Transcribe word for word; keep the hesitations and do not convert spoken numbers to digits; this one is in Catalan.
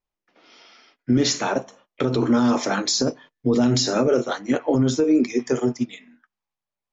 Més tard retornà a França, mudant-se a Bretanya on esdevingué terratinent.